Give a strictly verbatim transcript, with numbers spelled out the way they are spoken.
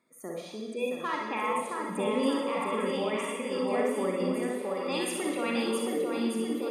So she did podcast, dating after divorce in your forties. Thanks for joining.